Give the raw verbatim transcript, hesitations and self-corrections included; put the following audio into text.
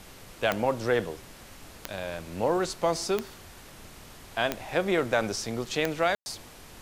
They are more durable, uh, more responsive, and heavier than the single chain drives.